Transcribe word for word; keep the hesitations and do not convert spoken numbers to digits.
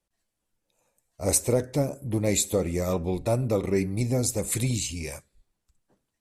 Es tracta d'una història al voltant del rei Mides de Frígia.